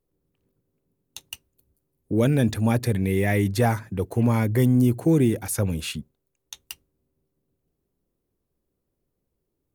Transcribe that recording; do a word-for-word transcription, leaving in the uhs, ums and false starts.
Wannan tumatir ne ya yi ja da kuma ganye kore a saman shi.